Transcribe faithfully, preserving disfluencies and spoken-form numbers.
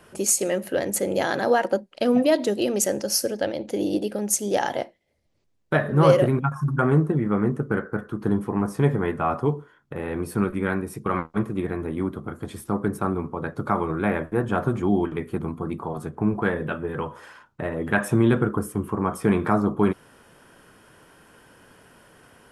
tantissima influenza indiana. Guarda, è un viaggio che io mi sento assolutamente di, di consigliare, Beh, no, ti vero? ringrazio veramente vivamente per, per tutte le informazioni che mi hai dato. Eh, mi sono di grande, sicuramente di grande aiuto perché ci stavo pensando un po', ho detto, cavolo, lei ha viaggiato giù, le chiedo un po' di cose. Comunque, davvero, eh, grazie mille per queste informazioni. In caso poi